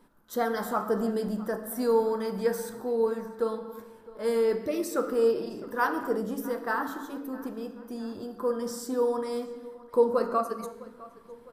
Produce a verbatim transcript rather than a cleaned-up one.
c'è una sorta di meditazione, di ascolto. Eh, penso che tramite registri akashici tu ti metti in connessione con qualcosa di